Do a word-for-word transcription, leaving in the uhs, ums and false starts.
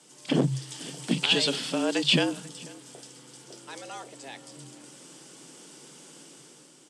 Pictures of furniture. I'm an architect.